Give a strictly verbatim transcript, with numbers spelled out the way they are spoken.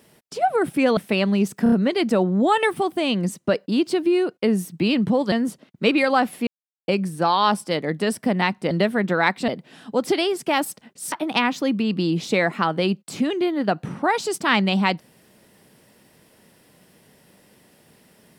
Do you ever feel families committed to wonderful things, but each of you is being pulled in? Maybe you're left feeling exhausted or disconnected in different directions. Well, today's guests, Scott and Ashley Beebe, share how they tuned into the precious time they had